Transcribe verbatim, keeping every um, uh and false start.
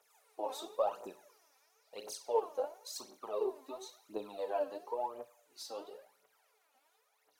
Por su parte, exporta subproductos de mineral de cobre y soya.